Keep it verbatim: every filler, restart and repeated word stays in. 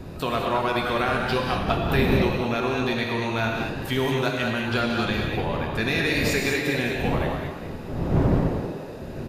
La prova di coraggio abbattendo una rondine con una fionda e mangiandone il cuore. Tenere i segreti nel cuore.